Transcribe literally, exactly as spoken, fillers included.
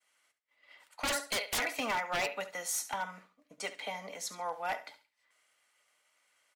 Of course, it, everything I write with this um, dip pen is more wet.